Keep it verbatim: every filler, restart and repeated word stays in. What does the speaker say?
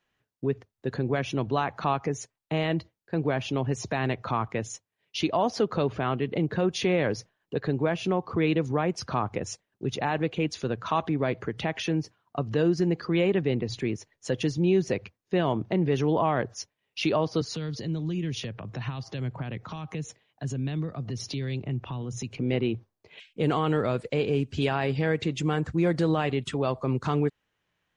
with the Congressional Black Caucus and Congressional Hispanic Caucus. She also co-founded and co-chairs the Congressional Creative Rights Caucus, which advocates for the copyright protections of those in the creative industries, such as music, film, and visual arts. She also serves in the leadership of the House Democratic Caucus as a member of the Steering and Policy Committee. In honor of A A P I Heritage Month, we are delighted to welcome Congressman